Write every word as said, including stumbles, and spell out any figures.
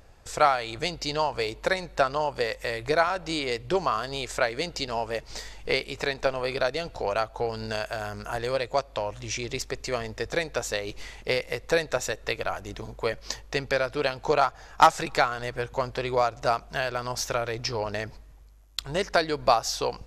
fra i ventinove e i trentanove eh, gradi e domani fra i ventinove e i trentanove gradi ancora, con ehm, alle ore quattordici rispettivamente trentasei e, e trentasette gradi, dunque temperature ancora africane per quanto riguarda eh, la nostra regione. Nel taglio basso